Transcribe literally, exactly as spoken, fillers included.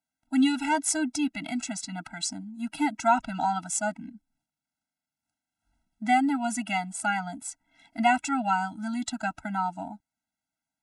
When you have had so deep an interest in a person, you can't drop him all of a sudden." Then there was again silence, and after a while Lily took up her novel.